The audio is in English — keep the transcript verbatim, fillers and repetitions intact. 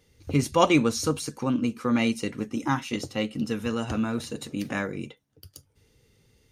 His body was subsequently cremated with the ashes taken to Villahermosa to be buried.